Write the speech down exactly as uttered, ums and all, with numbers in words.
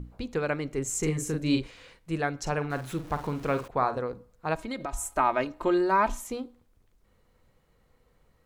capito veramente il senso di, di lanciare una zuppa contro il quadro. Alla fine bastava incollarsi